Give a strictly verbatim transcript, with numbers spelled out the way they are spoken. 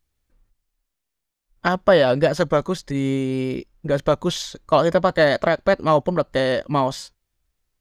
Apa ya, nggak sebagus di nggak sebagus kalau kita pakai trackpad maupun pakai mouse.